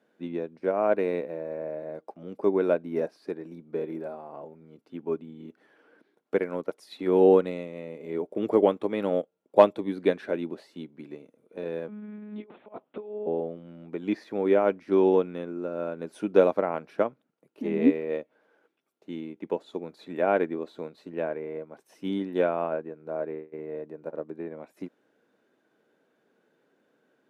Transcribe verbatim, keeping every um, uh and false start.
Di viaggiare è comunque quella di essere liberi da ogni tipo di prenotazione e o comunque quantomeno quanto più sganciati possibili. Ehm, io ho fatto un bellissimo viaggio nel nel sud della Francia Mh-mh. che ti ti posso consigliare, ti posso consigliare Marsiglia, di andare di andare a vedere Marsi